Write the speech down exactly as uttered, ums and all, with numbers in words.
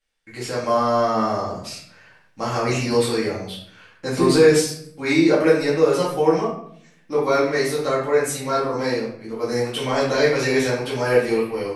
que sea más, más habilidoso, digamos. Sí, Entonces fui aprendiendo de esa forma, lo cual me hizo estar por encima del promedio, y lo cual tenía mucho más ventaja y me hacía que sea mucho más divertido el juego.